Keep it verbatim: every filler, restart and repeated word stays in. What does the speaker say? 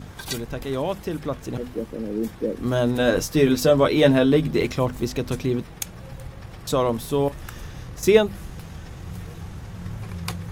skulle tacka ja till platsen. Men eh, styrelsen var enhällig. Det är klart vi ska ta klivet, sa de. Så sent